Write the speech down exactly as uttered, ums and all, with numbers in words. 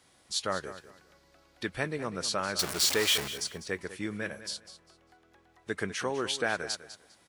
started. Depending on the size of the station, this can take a few minutes. The controller status